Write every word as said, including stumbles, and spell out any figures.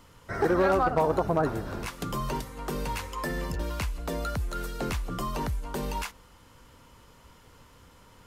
그리고 또 보고 또 그만이지.